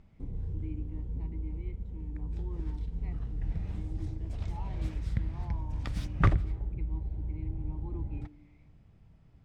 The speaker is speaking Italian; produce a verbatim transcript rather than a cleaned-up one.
devi ringraziare di avercelo il lavoro, certo ti devo ringraziare, però neanche posso tenere un lavoro che